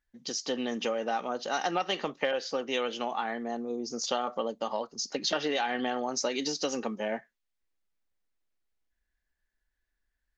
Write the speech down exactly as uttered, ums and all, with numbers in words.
just didn't enjoy that much. And nothing compares to like the original Iron Man movies and stuff, or like the Hulk, like especially the Iron Man ones. Like it just doesn't compare.